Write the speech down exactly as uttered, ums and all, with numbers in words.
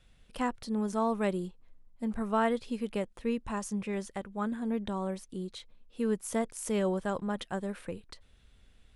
The captain was all ready, and provided he could get three passengers at one hundred dollars each, he would set sail without much other freight.